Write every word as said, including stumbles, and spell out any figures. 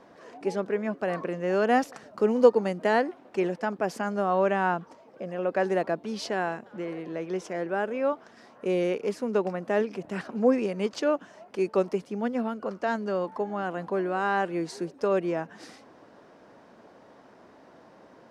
que son premios para emprendedoras, con un documental que lo están pasando ahora en el local de la capilla de la iglesia del barrio. Eh, es un documental que está muy bien hecho, que con testimonios van contando cómo arrancó el barrio y su historia.